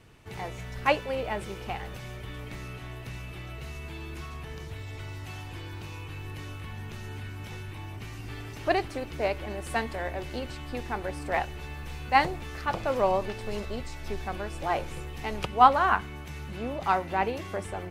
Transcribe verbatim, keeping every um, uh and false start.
as tightly as you can. Put a toothpick in the center of each cucumber strip. Then cut the roll between each cucumber slice. And voila! You are ready for some